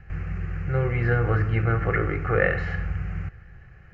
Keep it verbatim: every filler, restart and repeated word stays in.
No reason was given for the request.